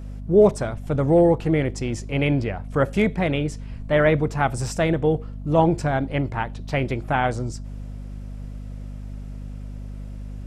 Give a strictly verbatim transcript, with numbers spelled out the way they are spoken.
Water for the rural communities in India. For a few pennies, they are able to have a sustainable, long-term impact, changing thousands